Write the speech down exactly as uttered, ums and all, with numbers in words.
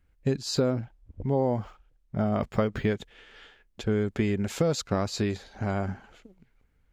it's uh, more uh, appropriate to be in the first class uh,